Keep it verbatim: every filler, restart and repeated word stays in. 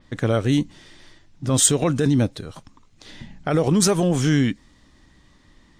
Kalari dans ce rôle d'animateur. Alors nous avons vu